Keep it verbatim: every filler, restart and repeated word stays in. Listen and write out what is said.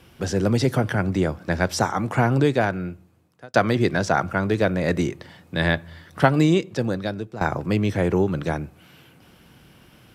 เปอร์เซ็นต์แล้วไม่ใช่ครั้งครั้งเดียวนะครับสามครั้งด้วยกันถ้าจำไม่ผิดนะสามครั้งด้วยกันในอดีตนะฮะครั้งนี้จะเหมือนกันหรือเปล่าไม่มีใครรู้เหมือนกัน